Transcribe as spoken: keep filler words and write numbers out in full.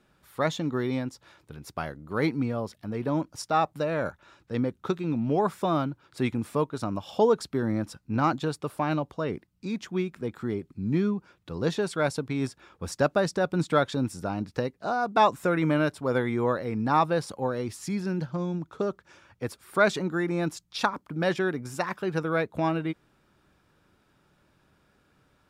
Fresh ingredients that inspire great meals, and they don't stop there. They make cooking more fun so you can focus on the whole experience, not just the final plate. Each week, they create new, delicious recipes with step-by-step instructions designed to take uh, about thirty minutes, whether you're a novice or a seasoned home cook. It's fresh ingredients, chopped, measured exactly to the right quantity.